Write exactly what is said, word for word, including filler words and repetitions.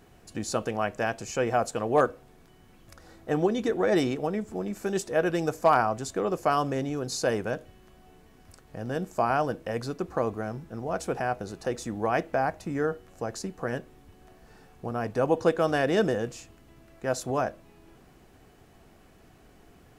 Let's do something like that to show you how it's going to work. And when you get ready, when you've, when you've finished editing the file, just go to the File menu and save it. And then File and exit the program. And watch what happens. It takes you right back to your FlexiPrint. When I double click on that image, guess what?